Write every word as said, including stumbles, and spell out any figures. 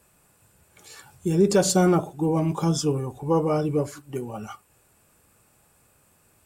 Yali tasaana kugoba mukazi oyo kuba baali bavudde wala.